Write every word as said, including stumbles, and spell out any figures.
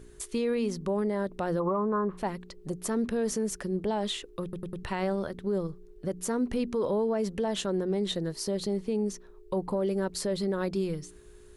This theory is borne out by the well-known fact that some persons can blush or pale at will, that some people always blush on the mention of certain things or calling up certain ideas.